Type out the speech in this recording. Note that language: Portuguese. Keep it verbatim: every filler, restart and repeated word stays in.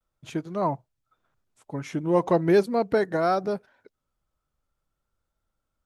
Sentido não. Continua com a mesma pegada.